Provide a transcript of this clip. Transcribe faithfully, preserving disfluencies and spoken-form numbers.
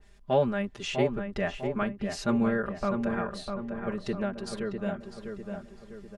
All night the shape of death might be somewhere about the house, but it did not disturb them.